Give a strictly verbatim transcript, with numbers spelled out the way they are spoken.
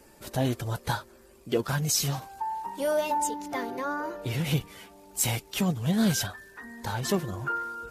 二人で泊まった旅館にしよう。遊園地行きたいな。ゆい、絶叫乗れないじゃん。大丈夫なの？